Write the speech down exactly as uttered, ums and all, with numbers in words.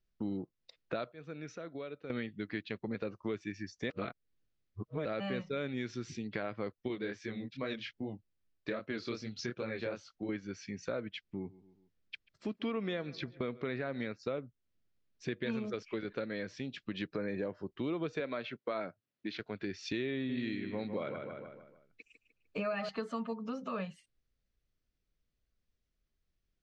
Tipo, tava pensando nisso agora também, do que eu tinha comentado com você esses tempos lá. Tava É, pensando nisso, assim, cara. Falei, pô, deve ser muito mais, tipo, ter uma pessoa assim pra você planejar as coisas, assim, sabe? Tipo, futuro mesmo, tipo, plan- planejamento, sabe? Você pensa sim. nessas coisas também, assim, tipo, de planejar o futuro, ou você é mais, tipo, ah, deixa acontecer e vambora? Eu acho que eu sou um pouco dos dois.